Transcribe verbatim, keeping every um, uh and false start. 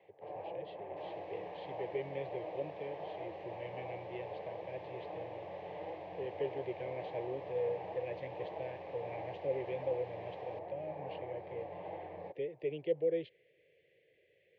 Pues no sé, si, si, si bevem més del compte, si fumem en ambients tancats i estem eh, perjudicant la salut eh, de la gent que està en la nostra vivenda o en el nostre entorn, o sigui que te, tenim que veure